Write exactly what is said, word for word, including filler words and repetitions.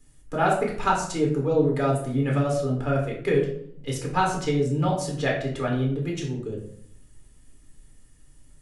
But as the capacity of the will regards the universal and perfect good, its capacity is not subjected to any individual good.